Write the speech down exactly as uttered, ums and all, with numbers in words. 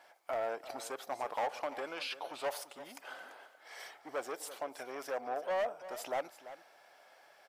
Äh, ich muss selbst nochmal draufschauen. Denis Krusowski, übersetzt von Theresia Mora, das Land